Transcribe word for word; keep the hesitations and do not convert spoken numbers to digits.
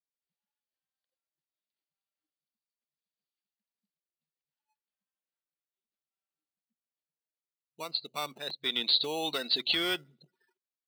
Once the pump has been installed and secured,